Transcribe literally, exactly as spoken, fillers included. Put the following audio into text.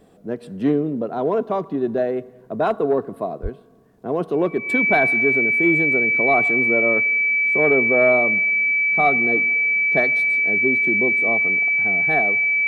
next June, but I want to talk to you today about the work of fathers. And I want us to look at two passages in Ephesians and in Colossians that are sort of uh, cognate texts, as these two books often uh, have.